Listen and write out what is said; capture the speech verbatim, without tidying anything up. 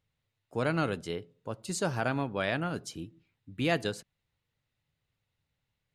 କୋରାନର ଯେ ପଚିଶ ହାରାମ ବୟାନ ଅଛି, ବିଆଜ